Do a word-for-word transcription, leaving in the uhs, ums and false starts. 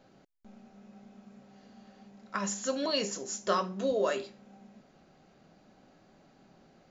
а смысл с тобой